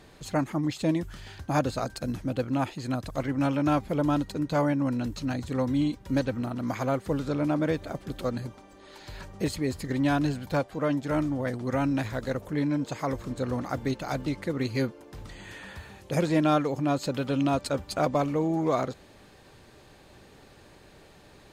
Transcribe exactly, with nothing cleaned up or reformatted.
عشرين وخمسة نهار ساعات مدبنا حزنا تقربنا لنا فلمان تنتاوين وننتنا يزلومي مدبنا نمحلال فولز لنا مريت أفلطون هب إس بي إس تقرنيا نزبتات ورانجران ويوران نحاقر كلين تحالفون زلون عبيت عدي كبري هب دحر زينا لأخنا سددلنا تبتابالو